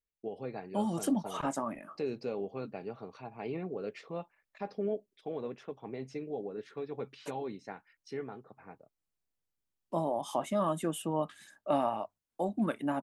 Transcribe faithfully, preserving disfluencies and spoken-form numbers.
我会感觉哦，这么很很，夸张呀？对对对，我会感觉很害怕，因为我的车它从从我的车旁边经过，我的车就会飘一下，其实蛮可怕的。哦，好像就说，呃，欧美那